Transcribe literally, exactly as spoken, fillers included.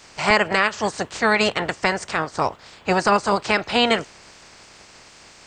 head of National Security and Defense Council. He was also a campaign advisor